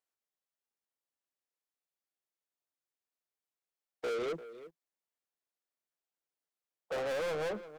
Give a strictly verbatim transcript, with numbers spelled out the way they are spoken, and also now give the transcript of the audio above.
Sí. Ajá, ajá.